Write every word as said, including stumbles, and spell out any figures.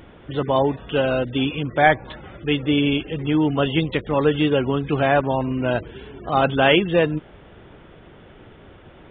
about uh, the impact which the new emerging technologies are going to have on uh, our lives. And